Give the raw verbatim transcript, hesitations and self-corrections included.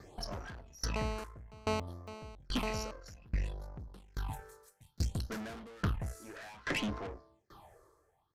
yourself. Remember, you have people